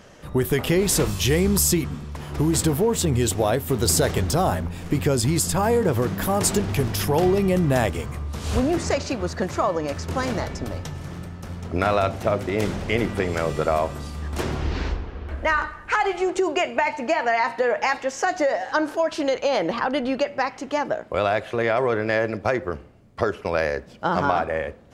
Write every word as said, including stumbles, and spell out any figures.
With the case of James Seaton, who is divorcing his wife for the second time because he's tired of her constant controlling and nagging. When you say she was controlling, explain that to me. I'm not allowed to talk to any, any females at all. Now, how did you two get back together after, after such an unfortunate end? How did you get back together? Well, actually, I wrote an ad in the paper. Personal ads, uh-huh. I might add.